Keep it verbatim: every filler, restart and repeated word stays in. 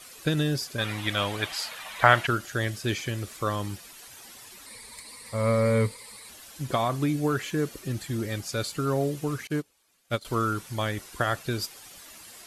thinnest, and, you know, it's time to transition from uh, godly worship into ancestral worship. That's where my practice